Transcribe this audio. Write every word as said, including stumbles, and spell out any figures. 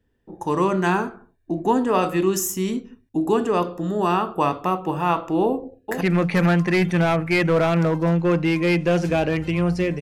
Corona, ugonjwa wa virusi, ugonjwa wa kupumua kwa papo hapo। मुख्यमंत्री चुनाव के दौरान लोगों को दी गई दस गारंटियों से